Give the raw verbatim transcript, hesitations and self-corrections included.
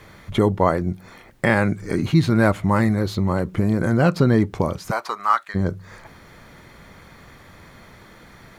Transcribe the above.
Joe Biden. And he's an F minus in my opinion, and that's an A plus. That's a knocking it